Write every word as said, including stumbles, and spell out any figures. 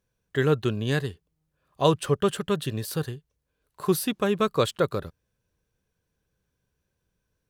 ଜଟିଳ ଦୁନିଆରେ ଆଉ ଛୋଟ ଛୋଟ ଜିନିଷରେ ଖୁସି ପାଇବା କଷ୍ଟକର।